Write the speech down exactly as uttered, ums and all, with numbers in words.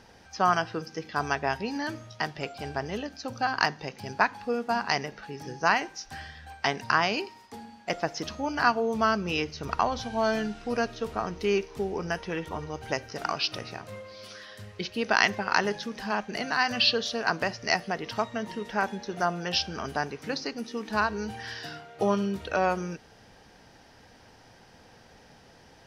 zweihundertfünfzig Gramm Margarine, ein Päckchen Vanillezucker, ein Päckchen Backpulver, eine Prise Salz, ein Ei, etwas Zitronenaroma, Mehl zum Ausrollen, Puderzucker und Deko und natürlich unsere Plätzchenausstecher. Ich gebe einfach alle Zutaten in eine Schüssel, am besten erstmal die trockenen Zutaten zusammenmischen und dann die flüssigen Zutaten und ähm,